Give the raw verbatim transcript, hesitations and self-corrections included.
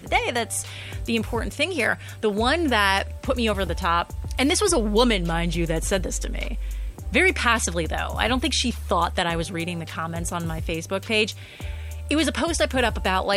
the day that's the important thing here. The one that put me over the top, and this was a woman, mind you, that said this to me. Very passively, though. I don't think she thought that I was reading the comments on my Facebook page. It was a post I put up about, like,